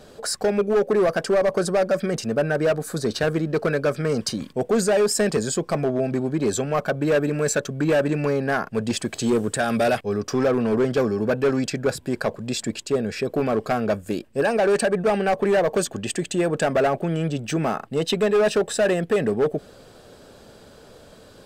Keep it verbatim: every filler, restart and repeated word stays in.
Okusika omuguwa okuli wakati w'abakozi ba gavumenti ne bannabyabufuzi ekyaviiriddeko ne gavumenti okuzzaayo ssente ezisukka mu buwumbi bubiri ez'omwaka bbiri abiri mu esatu bbiri abiri mu ena mu disitulikiti y'e Butambala. Olutuula luno olw'enjawulo lubadde luyitiddwa sipiika ku disitulikiti eno Sheikh Umar Lukangavve era nga lwetabiddwamu n'akulira abakozi ku disitulikiti y'e Butambala Nkunnyingi Juma n'ekigendererwa ky'okusala empendo b'oku